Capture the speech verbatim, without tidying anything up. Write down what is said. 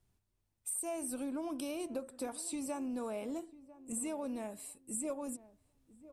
seize rue Longué Docteur Suzanne Noël, zéro neuf, zéro zéro